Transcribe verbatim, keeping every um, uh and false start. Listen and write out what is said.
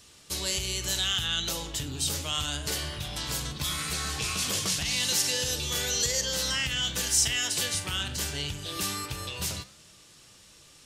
The way that I know to survive. The band is good, we're a little loud, but it sounds just right to me.